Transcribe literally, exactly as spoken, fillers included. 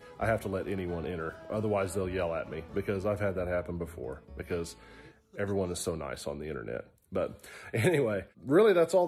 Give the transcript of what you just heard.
I have to let anyone enter. Otherwise, they'll yell at me, because I've had that happen before, because everyone is so nice on the internet. But anyway, really, that's all